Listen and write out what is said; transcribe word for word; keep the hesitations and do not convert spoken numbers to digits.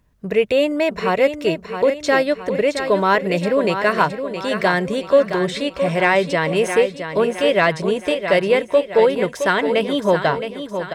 Britain में भारत के उच्चायुक्त बृज कुमार नेहरू ने कहा कि गांधी को दोषी ठहराए जाने से उनके राजनीतिक करियर को कोई नुकसान नहीं होगा।